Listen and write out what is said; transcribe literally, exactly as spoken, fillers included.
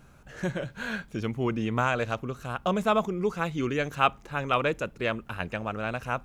สีชมพูดีมากเลยครับคุณลูกค้าเออไม่ทราบว่าคุณลูกค้าหิวหรือยังครับทางเราได้จัดเตรียมอาหารกลางวันไว้แล้วนะครับ